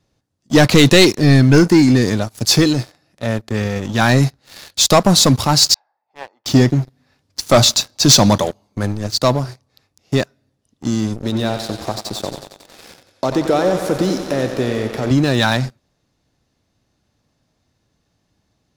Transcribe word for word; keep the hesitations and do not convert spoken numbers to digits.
Jeg kan i dag øh, meddele eller fortælle, at øh, jeg stopper som præst her i kirken først til sommer dog. Men jeg stopper her i men jeg er som præst til sommer. Og det gør jeg, fordi at øh, Caroline og jeg